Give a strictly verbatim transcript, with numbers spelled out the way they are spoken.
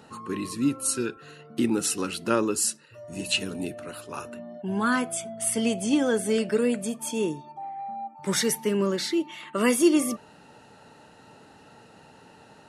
порезвиться и наслаждалась вечерней прохладой. Мать следила за игрой детей. Пушистые малыши возились